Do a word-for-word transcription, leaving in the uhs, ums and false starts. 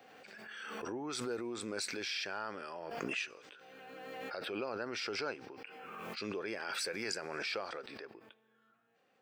روز به روز مثل شمع آب می شد. حتی الله آدم شجاعی بود، چون دوره افسری زمان شاه را دیده بود.